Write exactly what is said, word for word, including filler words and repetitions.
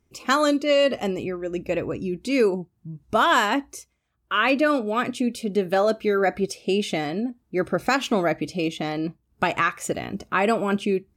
talented and that you're really good at what you do, but I don't want you to develop your reputation, your professional reputation, by accident. I don't want you